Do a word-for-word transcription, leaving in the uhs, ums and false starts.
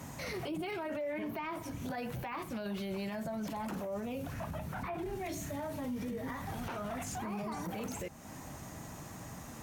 Except like they're in fast, like fast motion, you know, someone's fast forwarding. I've never seen someone do that before.